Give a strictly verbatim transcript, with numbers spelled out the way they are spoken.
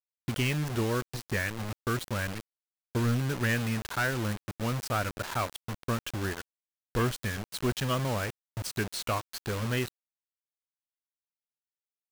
He gained the door of his den on the first landing, a room that ran the entire length of one side of the house from front to rear, burst in, switching on the light, and stood stock still amazement.